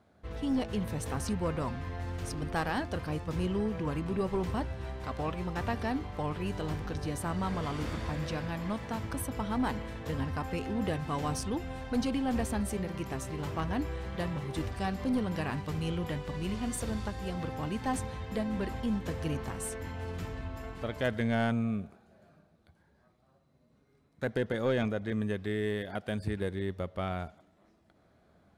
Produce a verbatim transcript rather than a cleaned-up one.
hingga investasi bodong. Sementara terkait pemilu dua ribu dua puluh empat, Kapolri mengatakan Polri telah bekerja sama melalui perpanjangan nota kesepahaman dengan K P U dan Bawaslu menjadi landasan sinergitas di lapangan dan mewujudkan penyelenggaraan pemilu dan pemilihan serentak yang berkualitas dan berintegritas. Terkait dengan T P P O yang tadi menjadi atensi dari Bapak